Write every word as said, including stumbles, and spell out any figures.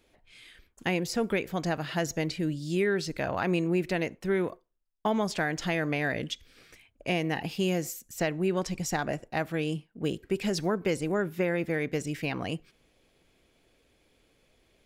I am so grateful to have a husband who years ago, I mean, we've done it through almost our entire marriage, and that he has said, we will take a Sabbath every week because we're busy. We're a very, very busy family.